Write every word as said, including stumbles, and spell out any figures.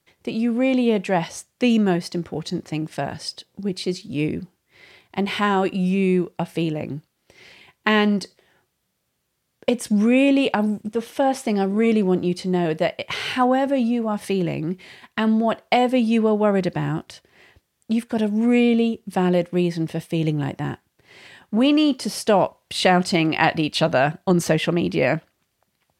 that you really address the most important thing first, which is you and how you are feeling. And it's really, um, the first thing I really want you to know that however you are feeling and whatever you are worried about, you've got a really valid reason for feeling like that. We need to stop shouting at each other on social media